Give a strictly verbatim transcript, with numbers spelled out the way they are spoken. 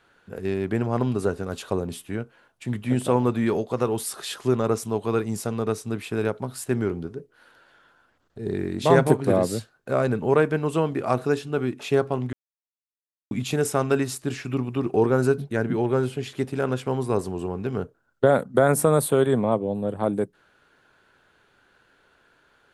Ee, benim hanım da zaten açık alan istiyor. Çünkü düğün E tabii. salonunda diyor o kadar o sıkışıklığın arasında o kadar insanın arasında bir şeyler yapmak istemiyorum dedi. Ee, şey Mantıklı abi. yapabiliriz. E, aynen orayı ben o zaman bir arkadaşımla bir şey yapalım. Bu içine sandalyesidir, şudur budur organize yani bir organizasyon şirketiyle anlaşmamız lazım o zaman değil mi? Ben, ben sana söyleyeyim abi, onları hallet.